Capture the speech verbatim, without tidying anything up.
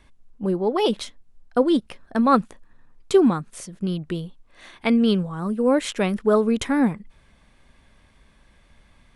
We will wait. A week, a month, two months if need be, and meanwhile your strength will return.